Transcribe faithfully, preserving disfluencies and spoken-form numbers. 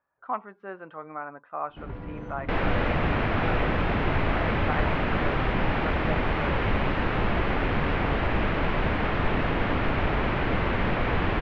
conferences and talking about in the classroom seemed like